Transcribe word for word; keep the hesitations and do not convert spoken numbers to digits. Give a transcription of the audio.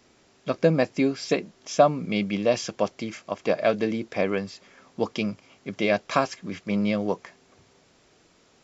Doctor Mathew said some may be less supportive of their elderly parents working if they are tasked with menial work